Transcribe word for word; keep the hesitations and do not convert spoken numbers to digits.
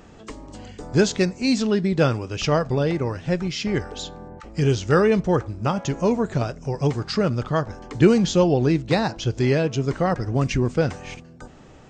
This can easily be done with a sharp blade or heavy shears. It is very important not to overcut or over-trim the carpet. Doing so will leave gaps at the edge of the carpet once you are finished.